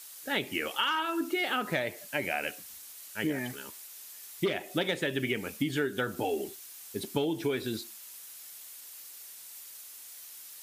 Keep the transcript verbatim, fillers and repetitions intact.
Thank you. Oh, yeah, okay. I got it. I got yeah. you now. Yeah, like I said to begin with, these are they're bold. It's bold choices.